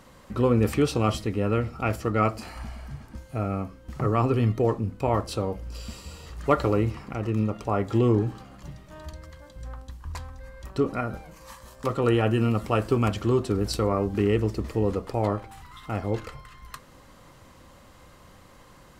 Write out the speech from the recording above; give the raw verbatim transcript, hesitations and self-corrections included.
Gluing the fuselage together, I forgot uh, a rather important part, so luckily I didn't apply glue. To, uh, luckily I didn't apply too much glue to it, so I'll be able to pull it apart, I hope.